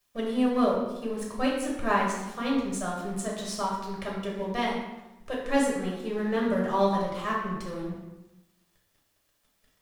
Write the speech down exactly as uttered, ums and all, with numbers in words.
When he awoke, he was quite surprised to find himself in such a soft and comfortable bed, but presently he remembered all that had happened to him.